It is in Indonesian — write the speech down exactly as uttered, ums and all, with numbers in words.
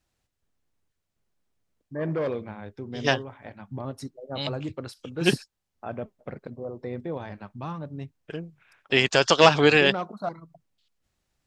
Mendol. Nah, itu mendol iya. Wah enak banget sih. Apalagi pedes-pedes. Ada perkedel tempe. Wah enak banget nih. Eh, cocok lah. Bir, aku sarapan.